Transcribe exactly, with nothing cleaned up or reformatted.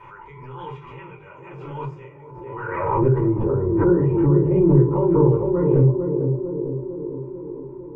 Acknowledge Canada as an mosaic, where ethnicities are encouraged to retain their cultural expression